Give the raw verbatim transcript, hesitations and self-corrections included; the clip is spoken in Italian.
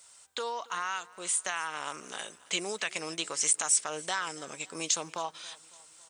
a questa tenuta che non dico si sta sfaldando, ma che comincia un po'